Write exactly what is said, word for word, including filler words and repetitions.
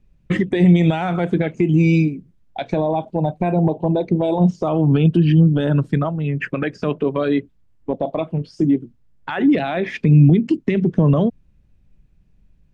que terminar, vai ficar aquele, aquela lacuna. Caramba, quando é que vai lançar o Ventos de Inverno, finalmente? Quando é que esse autor vai botar pra frente esse livro? Aliás, tem muito tempo que eu não